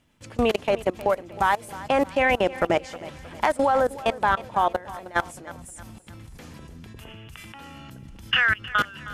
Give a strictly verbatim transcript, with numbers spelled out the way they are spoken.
communicates important device and pairing information, as well as inbound caller announcements.